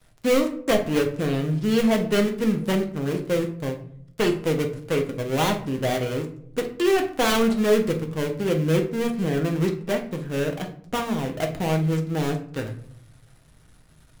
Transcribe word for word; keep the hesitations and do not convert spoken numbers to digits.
Till Sepia came, he had been conventionally faithful, faithful with the faith of a lassie, that is, but she had found no difficulty in making of him and respected her a spy upon his master.